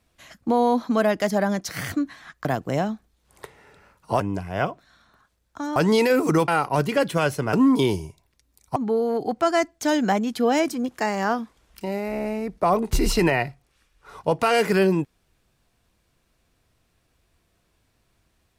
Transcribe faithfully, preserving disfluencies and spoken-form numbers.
뭐 뭐랄까 저랑은 참 라고요. 언나요? 아, 언니는 우리 오빠 어디가 좋아서 언니? 뭐 오빠가 절 많이 좋아해 주니까요. 에이 뻥치시네. 오빠가 그러는